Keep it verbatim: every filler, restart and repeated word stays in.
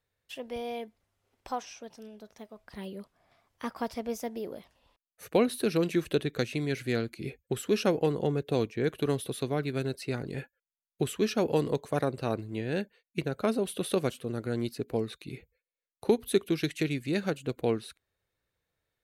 żeby poszły tam do tego kraju, a koty by zabiły. W Polsce rządził wtedy Kazimierz Wielki. Usłyszał on o metodzie, którą stosowali Wenecjanie. Usłyszał on o kwarantannie i nakazał stosować to na granicy Polski. Kupcy, którzy chcieli wjechać do Polski,